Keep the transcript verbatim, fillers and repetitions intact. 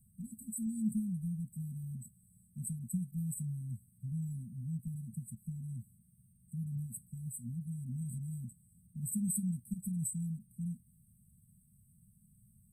That takes a long time to build up that edge. And so to take this and then go and work on it, it takes a thirty, thirty minutes plus, and you're going to lose an edge. But as soon as somebody kicks in the stand,